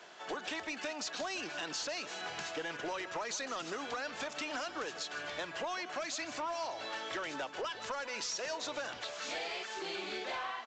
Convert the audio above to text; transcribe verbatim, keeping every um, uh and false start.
We're keeping things clean and safe. Get employee pricing on new Ram fifteen hundreds. Employee pricing for all during the Black Friday sales event. Makes me laugh.